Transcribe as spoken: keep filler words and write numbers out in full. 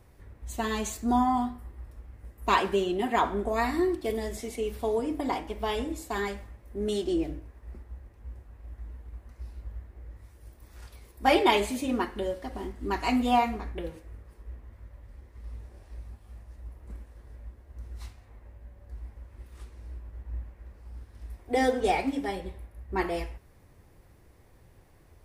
size small. Tại vì nó rộng quá cho nên xê xê phối với lại cái váy size medium. Váy này xê xê mặc được các bạn, mặc An Giang mặc được. Đơn giản như vậy mà đẹp.